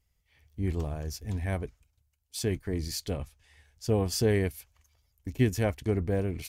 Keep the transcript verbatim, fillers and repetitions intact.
utilize and have it say crazy stuff. So say if the kids have to go to bed at a